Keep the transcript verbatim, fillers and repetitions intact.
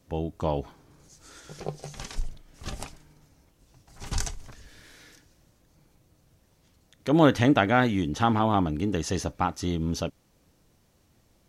報告。咁我哋請大家原參考下文件第四十八至五十。